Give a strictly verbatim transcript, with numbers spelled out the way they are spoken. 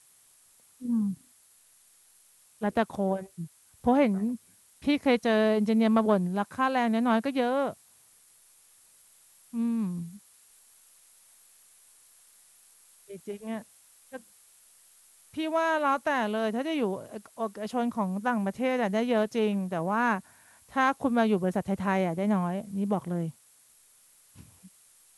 อืมแล้วแต่คนเพราะเห็นพี่เคยเจอเอนจิเนียร์มาบ่นราคาแรงน้อยๆก็เยอะอืมจริงๆอ่ะก็พี่ว่าแล้วแต่เลยถ้าจะอยู่เอกชนของต่างประเทศอะได้เยอะจริงแต่ว่าถ้าคุณมาอยู่บริษัทไทยๆอะได้น้อยนี่บอกเลย